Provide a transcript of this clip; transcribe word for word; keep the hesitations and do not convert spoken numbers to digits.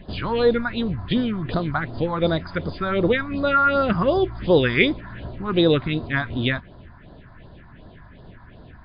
enjoyed and that you do come back for the next episode when, uh, hopefully, we'll be looking at yet